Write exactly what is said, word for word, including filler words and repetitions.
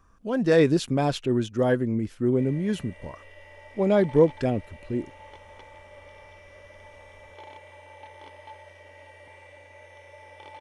One day, this master was driving me through an amusement park when I broke down completely.